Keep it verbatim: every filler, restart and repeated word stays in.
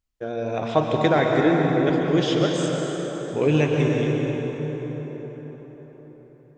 احطه كده على الجريل وياخد وش بس. بقول لك ايه،